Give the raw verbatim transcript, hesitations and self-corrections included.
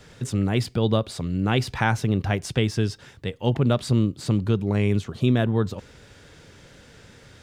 Some nice build-up, some nice passing in tight spaces. They opened up some some good lanes. Raheem Edwards